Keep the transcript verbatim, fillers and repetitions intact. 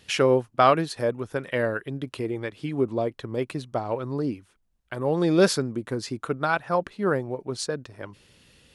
Shove bowed his head with an air indicating that he would like to make his bow and leave, and only listened because he could not help hearing what was said to him.